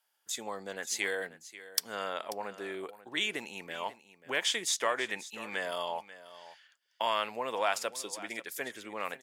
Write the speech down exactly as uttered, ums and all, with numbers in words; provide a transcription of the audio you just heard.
two more minutes here. Uh, I wanted to read an email. We actually started an email on one of the last episodes that we didn't get to finish because we went on a